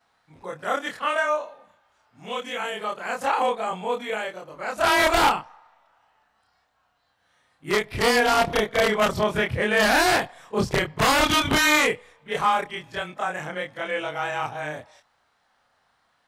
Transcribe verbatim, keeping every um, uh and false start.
उनको डर दिखा रहे हो, मोदी आएगा तो ऐसा होगा, मोदी आएगा तो वैसा होगा। ये खेल आपके कई वर्षों से खेले हैं, उसके बावजूद भी बिहार की जनता ने हमें गले लगाया है।